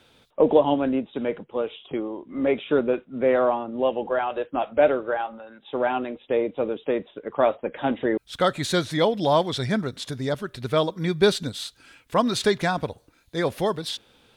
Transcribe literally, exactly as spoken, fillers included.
Oklahoma needs to make a push to make sure that they are on level ground, if not better ground, than surrounding states, other states across the country. Skarke says the old law was a hindrance to the effort to develop new business. From the state capitol, Dale Forbes,